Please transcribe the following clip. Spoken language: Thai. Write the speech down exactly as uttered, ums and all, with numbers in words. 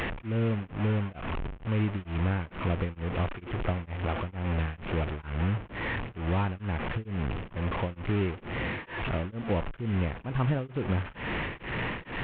เริ่มเริ่มไม่ดีมากเราเป็นมนุษย์ออฟฟิศถูกต้องไหมเราก็นั่งงานปวดหลังหรือว่าน้ำหนักขึ้นเป็นคนที่เอ่อเริ่มอวบขึ้นเนี่ยมันทำให้เรารู้สึกนะ